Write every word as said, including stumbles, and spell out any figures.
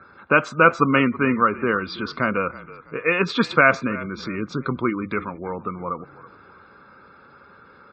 That's that's the main thing right there. It's just kind of, it's just fascinating to see. It's a completely different world than what it was.